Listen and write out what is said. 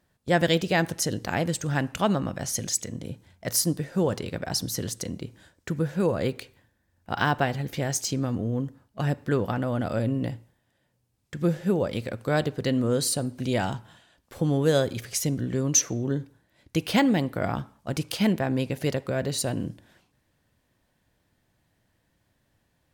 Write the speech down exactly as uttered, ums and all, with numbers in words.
Jeg vil rigtig gerne fortælle dig, hvis du har en drøm om at være selvstændig, at sådan behøver det ikke at være som selvstændig. Du behøver ikke at arbejde halvfjerds timer om ugen og have blå render under øjnene. Du behøver ikke at gøre det på den måde, som bliver promoveret i for eksempel Løvens Hule. Det kan man gøre, og det kan være mega fedt at gøre det sådan.